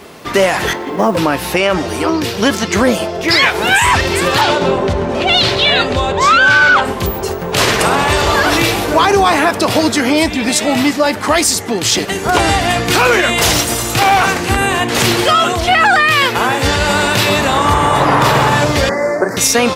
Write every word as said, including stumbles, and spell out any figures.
Dad, love my family. You know, live the dream. Give me that. Hate you! Why do I have to hold your hand through this whole midlife crisis bullshit? Uh, Come here! Uh, Don't kill him! But at the same